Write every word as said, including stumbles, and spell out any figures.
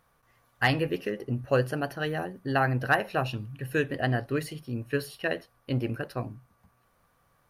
Eingewickelt in Polstermaterial lagen drei Flaschen, gefüllt mit einer durchsichtigen Flüssigkeit, in dem Karton.